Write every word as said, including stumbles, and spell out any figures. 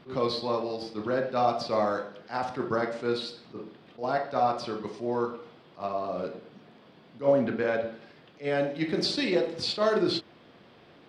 coast levels. The red dots are after breakfast. The black dots are before uh, going to bed. And you can see at the start of this